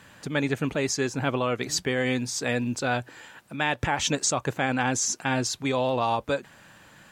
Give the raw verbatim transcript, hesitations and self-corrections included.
to many different places and have a lot of experience, and uh, a mad, passionate soccer fan as as we all are. But